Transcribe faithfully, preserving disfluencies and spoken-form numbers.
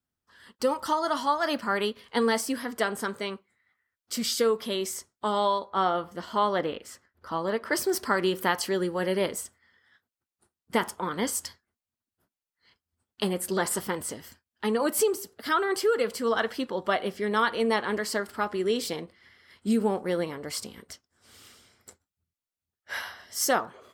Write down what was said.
Don't call it a holiday party unless you have done something to showcase all of the holidays. Call it a Christmas party if that's really what it is. That's honest. And it's less offensive. I know it seems counterintuitive to a lot of people, but if you're not in that underserved population, you won't really understand. So,